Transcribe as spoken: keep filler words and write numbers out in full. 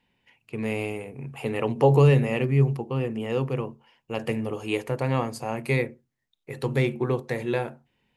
que me genera un poco de nervio, un poco de miedo, pero la tecnología está tan avanzada que estos vehículos Tesla